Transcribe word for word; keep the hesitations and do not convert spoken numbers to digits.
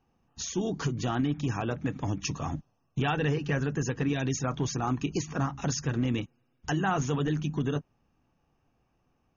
सूख जाने की हालत में पहुंच चुका हूं। याद रहे कि हजरत ज़करिया अलैहिस्सलातु वस्सलाम के इस तरह अर्ज करने में अल्लाह अज़्ज़ा वजल की कुदरत